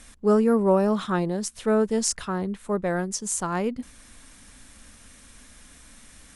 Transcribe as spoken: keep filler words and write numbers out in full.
Will your Royal Highness throw this kind forbearance aside?